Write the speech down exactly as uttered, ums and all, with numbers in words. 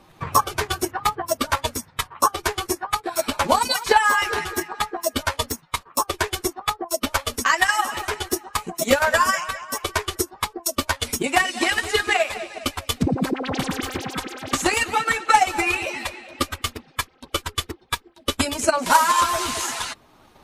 One more time. I know you're right. You gotta give it to me. Sing it for me, baby. Give me some house.